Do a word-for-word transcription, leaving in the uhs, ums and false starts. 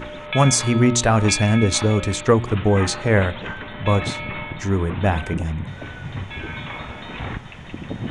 Once he reached out his hand as though to stroke the boy's hair, but drew it back again.